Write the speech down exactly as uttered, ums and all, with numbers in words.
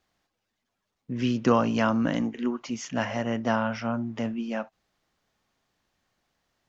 Vi do jam englutis la heredaĵon de via